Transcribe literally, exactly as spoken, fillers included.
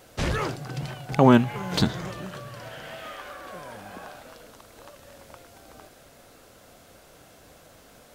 I win.